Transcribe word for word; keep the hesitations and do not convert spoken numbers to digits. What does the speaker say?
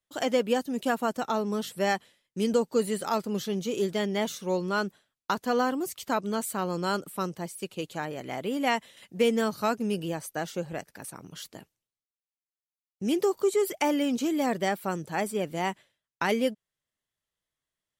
Ədəbiyyat mükafatı almış və min doqquz yüz altmışıncı ildə nəşr olunan Atalarımız kitabına salınan fantastik hekayələri ilə beynəlxalq miqyasda şöhrət qazanmışdı. min doqquz yüz əllinci illərdə fantaziya və